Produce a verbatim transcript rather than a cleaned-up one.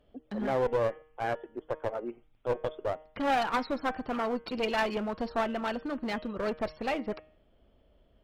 እና ወደ ሀያ ስድስት አካባቢ ሰው ተወስዷል። ከአሶሳ ከተማ ውጪ ሌላ የሞተ ሰው አለ ማለት ነው? ምክንያቱም ሮይተርስ ላይ